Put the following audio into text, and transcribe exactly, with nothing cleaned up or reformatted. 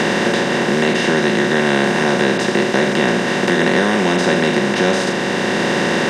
make sure that you're going to have it, again, if you're going to err on one side, make it just